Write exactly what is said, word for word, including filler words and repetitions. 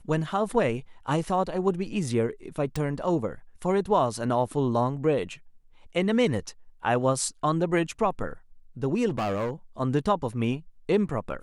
When halfway, I thought it would be easier if I turned over, for it was an awful long bridge. In a minute, I was on the bridge proper, the wheelbarrow on the top of me improper.